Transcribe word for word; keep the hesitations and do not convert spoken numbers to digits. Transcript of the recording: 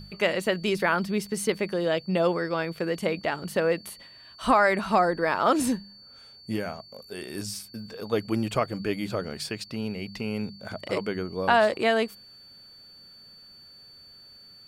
Like I said, these rounds we specifically like know we're going for the takedown, so it's hard, hard rounds. Yeah. Is like when you're talking big, you're talking like sixteen, eighteen? How, how big are the gloves? Uh, yeah, like